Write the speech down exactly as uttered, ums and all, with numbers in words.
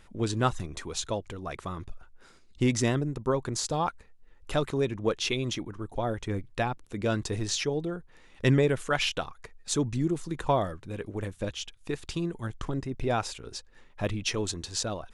was nothing to a sculptor like Vampa. He examined the broken stock, calculated what change it would require to adapt the gun to his shoulder, and made a fresh stock, so beautifully carved that it would have fetched fifteen or twenty piastres had he chosen to sell it.